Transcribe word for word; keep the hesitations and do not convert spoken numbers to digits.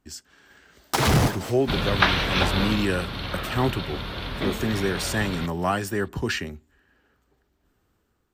to hold the government and its media accountable for the things they are saying and the lies they are pushing